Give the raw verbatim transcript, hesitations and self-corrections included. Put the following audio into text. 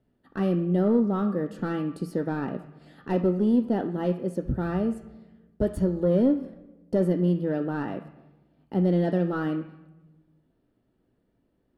I am no longer trying to survive. I believe that life is a prize, but to live doesn't mean you're alive. And then another line,